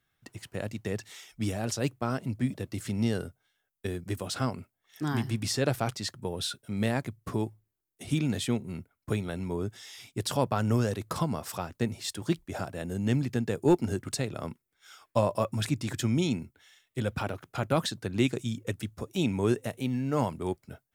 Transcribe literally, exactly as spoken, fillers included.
ekspert i dat. Vi er altså ikke bare en by, der er defineret øh, ved vores havn. Vi, vi, vi sætter faktisk vores mærke på hele nationen på en eller anden måde. Jeg tror bare, noget af det kommer fra den historik, vi har dernede, nemlig den der åbenhed, du taler om. Og, og måske dikotomien, eller paradokset, der ligger i, at vi på en måde er enormt åbne.